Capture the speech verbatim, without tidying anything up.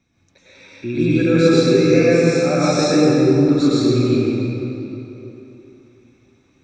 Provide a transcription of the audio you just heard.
Libros e ideas hacen el mundo seguir.